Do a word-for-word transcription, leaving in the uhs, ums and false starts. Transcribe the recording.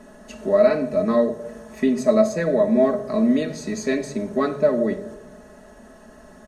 quaranta-nou fins a la seva mort el mil sis-cents cinquanta-vuit.